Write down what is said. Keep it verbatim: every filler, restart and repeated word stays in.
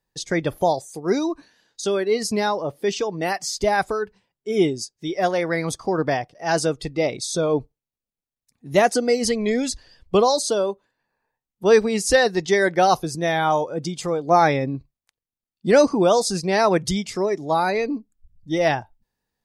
this trade to fall through. So it is now official. Matt Stafford is the L A Rams quarterback as of today. So that's amazing news. But also, like we said, that Jared Goff is now a Detroit Lion. You know who else is now a Detroit Lion? Yeah,